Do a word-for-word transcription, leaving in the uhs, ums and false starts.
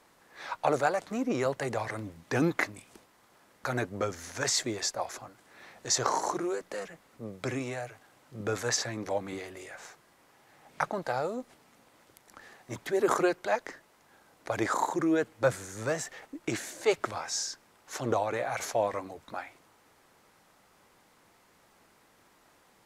Alhoewel ek nie die hele tyd daaraan dink nie, kan ek bewus wees daarvan. Is 'n groter, breër bewussyn waarmee jy leef. Ek onthou die tweede groot plek wat die groot bewus effek was van daardie ervaring op my.